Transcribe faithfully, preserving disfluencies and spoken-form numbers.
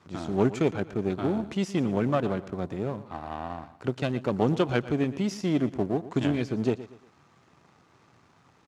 뉴스 아, 월 초에 발표되고 아. 피씨는 월말에 발표가 돼요. 아. 그렇게 하니까 먼저 발표된 피씨를 보고 그 중에서 네. 이제